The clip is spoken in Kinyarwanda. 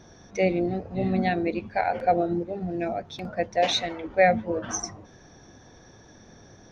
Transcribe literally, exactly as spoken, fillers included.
w'umunyamerika akaba murumuna wa Kim Kardashian nibwo yavutse.